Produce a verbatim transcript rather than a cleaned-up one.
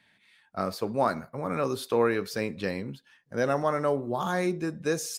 Uh, so one, I want to know the story of Saint James, and then I want to know, why did this